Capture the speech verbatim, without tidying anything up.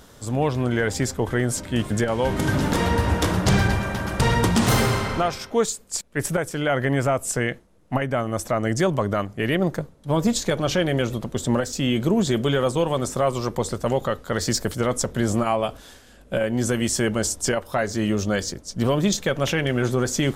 Зможен ли российско-украинский диалог? Наш гость, председатель организации «Майдан иностранных дел» Богдан Еременко. Дипломатические отношения между, допустим, Россией и Грузией были разорваны сразу же после того, как Российская Федерация признала э, независимость Абхазии и Южной Осетии. Дипломатические отношения между Россией